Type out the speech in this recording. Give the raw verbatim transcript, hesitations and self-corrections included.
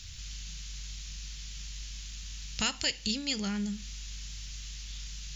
папа и милана